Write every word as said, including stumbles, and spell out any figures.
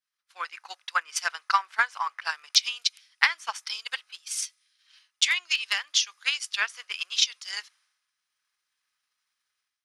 for the COP twenty-seven Conference on Climate Change and Sustainable Peace. During the event, Shukri stressed the initiative